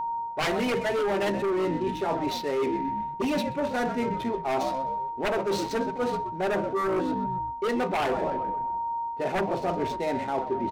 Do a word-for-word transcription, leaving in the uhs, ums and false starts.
By me, if anyone enter in, he shall be saved. He is presenting to us one of the simplest metaphors in the Bible to help us understand how to be